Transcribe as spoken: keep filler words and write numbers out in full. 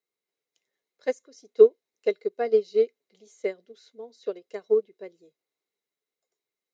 Presque aussitôt, quelques pas légers glissèrent doucement sur les carreaux du palier.